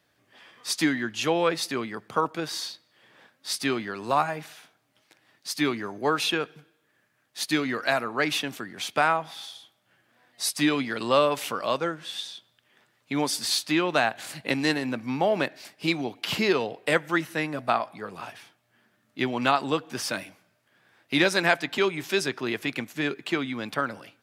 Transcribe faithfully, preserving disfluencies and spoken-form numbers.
Steal your joy, steal your purpose, steal your life, steal your worship, steal your adoration for your spouse, steal your love for others. He wants to steal that. And then in the moment, he will kill everything about your life. It will not look the same. He doesn't have to kill you physically if he can kill you internally.